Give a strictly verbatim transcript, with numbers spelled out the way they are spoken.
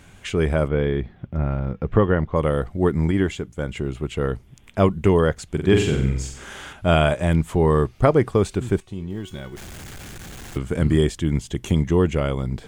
actually have a uh, a program called our Wharton Leadership Ventures, which are outdoor expeditions. Uh, and for probably close to fifteen years now, we have M B A students to King George Island